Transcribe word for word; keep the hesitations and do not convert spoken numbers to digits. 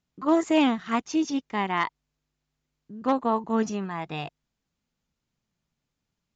午前はちじから午後ごじまで。